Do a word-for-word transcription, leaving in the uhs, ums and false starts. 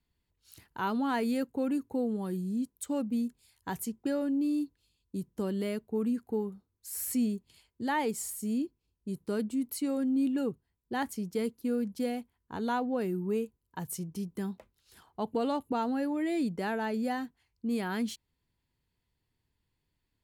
Àwọn ààyè koríko wọ̀nyí tóbi àtipé ó ní ìtòlẹ̀ koríko síi láìsí ìtọ́jú tí ó nílò láti jẹ́ kí ó jẹ́ aláwọ̀ ewé àti dídán. Ọ̀pọ̀lọpọ̀ àwọn eré ìdárayá ni à ń ṣe